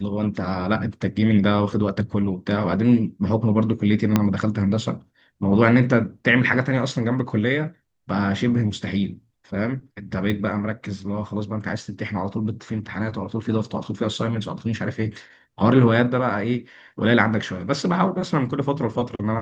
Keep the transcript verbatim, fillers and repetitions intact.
اللي هو انت لا انت الجيمنج ده واخد وقتك كله وبتاع. وبعدين بحكم برضو كليتي ان انا لما دخلت هندسه، موضوع ان انت تعمل حاجه تانية اصلا جنب الكليه بقى شبه مستحيل. فاهم؟ انت بقيت بقى مركز اللي هو خلاص بقى انت عايز تمتحن على طول، بت- في امتحانات وعلى طول في ضغط وعلى طول في اساينمنتس وعلى طول مش عارف ايه. حوار الهوايات ده بقى ايه قليل عندك شويه. بس بحاول مثلا من كل فتره لفتره ان انا